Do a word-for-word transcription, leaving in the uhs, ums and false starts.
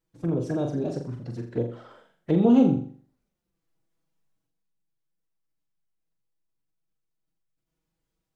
بس انا للاسف مش متذكر. المهم،